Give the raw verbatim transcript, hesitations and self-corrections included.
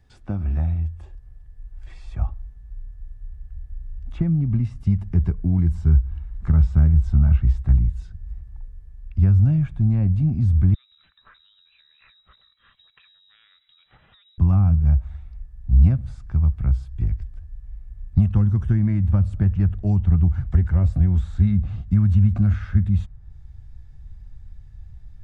вставляет все. Чем не блестит эта улица, красавица нашей столицы? Я знаю, что ни один из блесток блага Невского проспекта. Не только кто имеет двадцать пять лет от роду, прекрасные усы и удивительно сшитый